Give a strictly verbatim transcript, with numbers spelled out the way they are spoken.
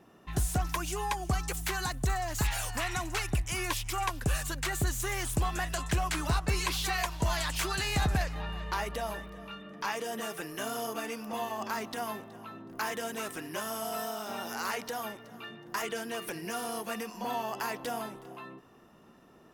Song for you when you feel like this. When I'm weak, he is strong. So this is his moment of glory. Why be ashamed, boy? I truly am it. I don't, I don't ever know anymore. I don't, I don't ever know. I don't, I don't ever know anymore. I don't.